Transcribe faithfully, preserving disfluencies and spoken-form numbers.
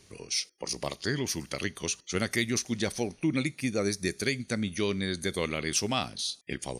Los, por su parte, los ultrarricos son aquellos cuya fortuna líquida es de treinta millones de dólares o más. El favor